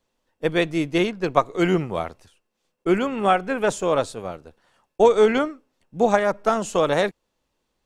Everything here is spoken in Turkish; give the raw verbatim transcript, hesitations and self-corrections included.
ebedi değildir. Bak, ölüm vardır. Ölüm vardır ve sonrası vardır. O ölüm bu hayattan sonra her